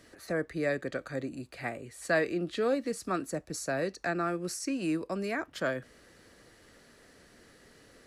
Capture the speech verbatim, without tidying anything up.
therapy yoga dot co dot uk. So enjoy this month's episode, and I will see you on the outro.